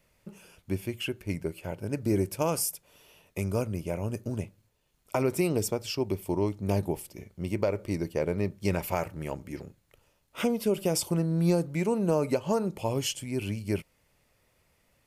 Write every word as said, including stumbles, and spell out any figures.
به فکر پیدا کردن برتاست، انگار نگران اونه. البته این قسمتش رو به فروید نگفته، میگه برای پیدا کردن یه نفر میام بیرون. همینطور که از خونه میاد بیرون ناگهان پاهاش توی ریگ